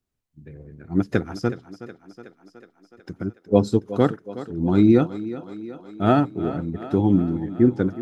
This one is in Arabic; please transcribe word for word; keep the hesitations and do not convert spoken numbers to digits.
عملت العسل، تفلت جوه سكر وميه، اه وقلبتهم فيهم